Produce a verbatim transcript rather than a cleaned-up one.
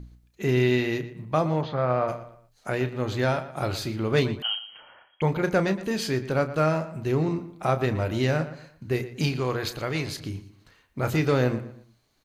Eh, vamos a, a irnos ya al siglo veinte. Concretamente se trata de un Ave María de Igor Stravinsky, nacido en